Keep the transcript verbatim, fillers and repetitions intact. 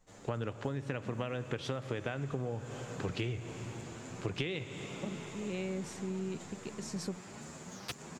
Cuando los ponies se transformaron en personas fue tan como, ¿por qué? ¿Por qué? Porque sí, es que se,